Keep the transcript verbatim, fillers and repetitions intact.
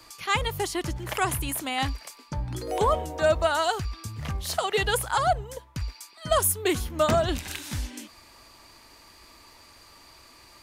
Keine verschütteten Frosties mehr. Wunderbar. Schau dir das an. Lass mich mal.